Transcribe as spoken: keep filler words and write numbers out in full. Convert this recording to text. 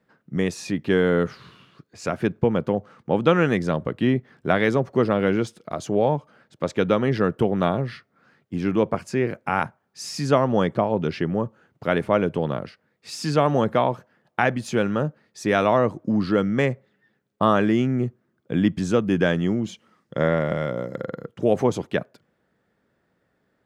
Mais c'est que ça ne fit pas, mettons. On va vous donner un exemple, OK? La raison pourquoi j'enregistre à soir, c'est parce que demain, j'ai un tournage et je dois partir à six heures moins quart de chez moi pour aller faire le tournage. six heures moins quart, habituellement, c'est à l'heure où je mets en ligne l'épisode des Dan News euh, trois fois sur quatre.